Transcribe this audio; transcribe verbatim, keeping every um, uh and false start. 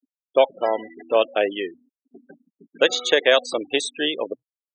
dot com dot a u. Let's check out some history of the